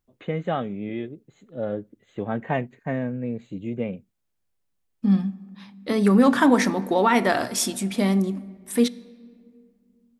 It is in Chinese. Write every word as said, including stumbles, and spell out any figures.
偏向于呃喜欢看看那个喜剧电影。嗯，呃，有没有看过什么国外的喜剧片？你非常